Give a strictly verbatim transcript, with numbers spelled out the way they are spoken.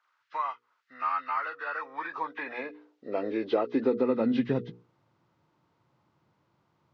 ನಾ ನಾಳೆ ಬೇರೆ ಊರಿಗೆ ಹೊಂಟೀನಿ. ನಂಗೆ ಜಾತಿ ಗದ್ದಲದ ಅಂಜಿಕೆ ಹತ್ತಿ